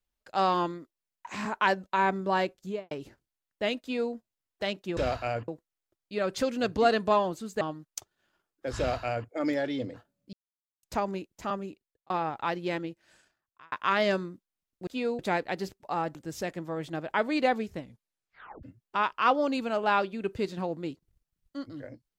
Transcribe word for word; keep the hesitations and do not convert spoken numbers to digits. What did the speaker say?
um, I, I'm like, yay. Thank you. Thank you. Uh, uh, you know, Children of Blood and Bones. Who's that? Um, that's uh, uh, Tommy Adeyemi. Tommy, Tommy uh, Adeyemi. I, I am with you. Which I, I just uh, did the second version of it. I read everything. I, I won't even allow you to pigeonhole me. Mm-mm. Okay.